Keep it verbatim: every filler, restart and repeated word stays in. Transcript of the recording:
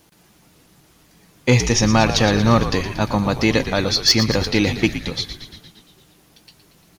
Este se marcha al norte a combatir a los siempre hostiles pictos.